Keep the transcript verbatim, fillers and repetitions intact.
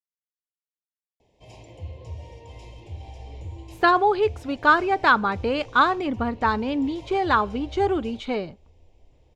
સામૂહિક સ્વીકાર્યતા માટે આ નિર્ભરતાને નીચે લાવવી જરૂરી છે.